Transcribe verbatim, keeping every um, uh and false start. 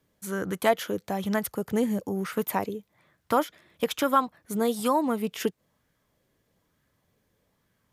з дитячої та юнацької книги у Швейцарії. Тож, якщо вам знайоме відчуття